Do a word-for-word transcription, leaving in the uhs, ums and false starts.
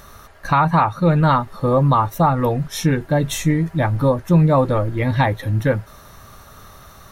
卡塔赫纳和马萨龙是该区两个重要的沿海城镇。